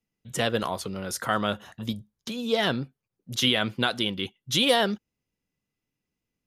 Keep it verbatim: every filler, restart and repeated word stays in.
Devin, also known as Karma, the D M, G M, not D and D, G M